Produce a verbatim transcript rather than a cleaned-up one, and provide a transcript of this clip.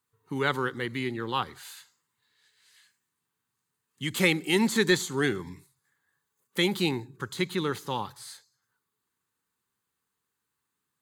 whoever it may be in your life. You came into this room thinking particular thoughts.